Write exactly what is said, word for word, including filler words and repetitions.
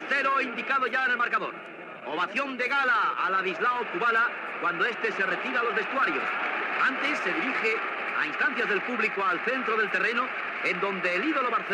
Cero indicado ya en el marcador. Ovación de gala a Ladislao Kubala cuando este se retira a los vestuarios. Antes se dirige a instancias del público al centro del terreno, en donde el ídolo Barcelona